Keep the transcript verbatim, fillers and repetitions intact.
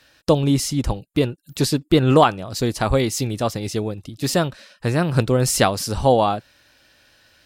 动力系统变就是变乱了，所以才会心理造成一些问题。就像很像很多人小时候啊